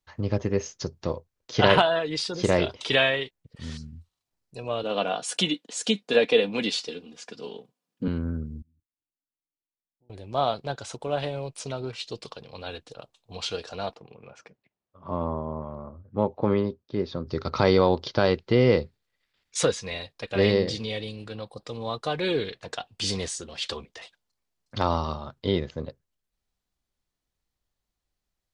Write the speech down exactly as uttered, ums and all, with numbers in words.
苦手です。ちょっと嫌い。ああ、一緒ですか。嫌い。嫌い。うん。で、まあだから好き、好きってだけで無理してるんですけど、うん。で、まあなんかそこら辺をつなぐ人とかにもなれたら面白いかなと思いますけど。ああ、もうコミュニケーションっていうか会話を鍛えて、そうですね。だからエンジで、ニアリングのこともわかる、なんかビジネスの人みたいな。ああ、いいですね。